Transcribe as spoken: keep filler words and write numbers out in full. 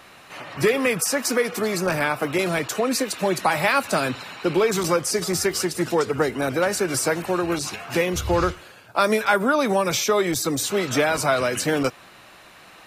Dame made six of eight threes in the half, a game-high twenty-six points by halftime. The Blazers led sixty-six sixty-four at the break. Now, did I say the second quarter was Dame's quarter? I mean, I really want to show you some sweet Jazz highlights here in the